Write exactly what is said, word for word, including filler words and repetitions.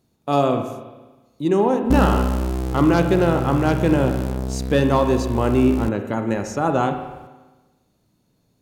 of, you know what? No, I'm not gonna, I'm not gonna spend all this money on a carne asada.